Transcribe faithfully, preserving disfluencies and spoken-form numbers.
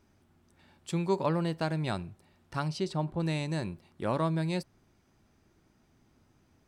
중국 언론에 따르면 당시 점포 내에는 여러 명의